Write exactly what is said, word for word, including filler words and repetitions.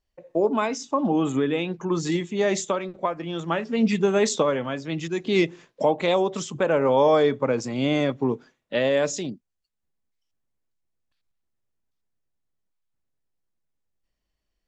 o mais famoso. Ele é, inclusive, a história em quadrinhos mais vendida da história, mais vendida que qualquer outro super-herói, por exemplo. É assim,